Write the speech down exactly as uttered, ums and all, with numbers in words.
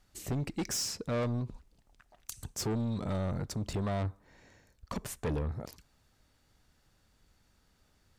ThinkX ähm, zum, äh, zum Thema Kopfbälle.